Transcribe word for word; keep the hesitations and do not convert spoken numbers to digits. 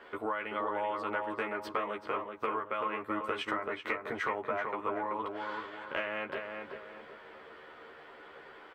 like, writing our laws and everything. It's about like the, the rebellion group that's trying to get control back of the world. And